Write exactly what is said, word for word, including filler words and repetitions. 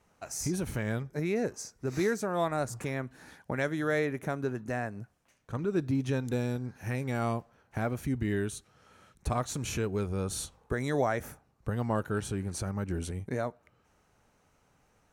He's a fan. He is. The beers are on us, Cam. Whenever you're ready to come to the den. Come to the D-Gen Den, hang out, have a few beers, talk some shit with us. Bring your wife. Bring a marker so you can sign my jersey. Yep.